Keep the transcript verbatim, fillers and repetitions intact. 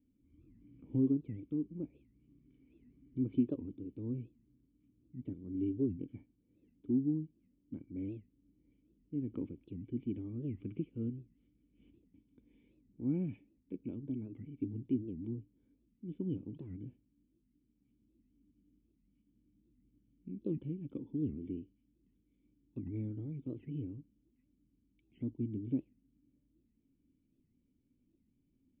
Hồi còn trẻ tôi cũng vậy. Nhưng mà khi cậu ở tuổi tôi, chẳng còn gì vui nữa cả. Thú vui, bạn bè. Nên là cậu phải kiếm thứ gì đó để phấn khích hơn. Wow, tức là ông ta làm vậy vì muốn tìm niềm vui. Mình không hiểu ông ta nữa. Tôi thấy là cậu không hiểu gì. Một ngày nào đó thì cậu sẽ hiểu. Sao Quyên đứng dậy.